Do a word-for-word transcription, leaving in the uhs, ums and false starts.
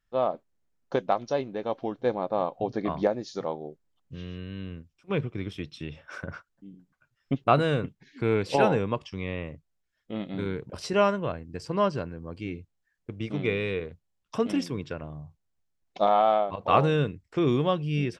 그 남자인 내가 볼 때마다 어 되게 아, 미안해지더라고. 음, 충분히 그렇게 느낄 수 있지. 음. 나는 그 싫어하는 어, 음악 중에 응, 응, 그 막 싫어하는 건 아닌데 선호하지 않는 음악이 그 응, 미국의 응. 컨트리송 있잖아. 아, 아, 어, 나는 그 음악이 응,